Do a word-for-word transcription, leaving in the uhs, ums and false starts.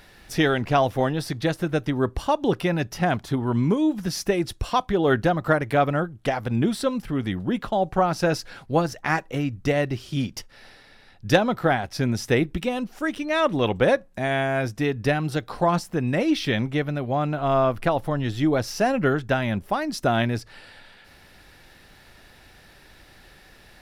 here in California suggested that the Republican attempt to remove the state's popular Democratic governor, Gavin Newsom, through the recall process was at a dead heat. Democrats in the state began freaking out a little bit, as did Dems across the nation, given that one of California's U S senators, Dianne Feinstein, is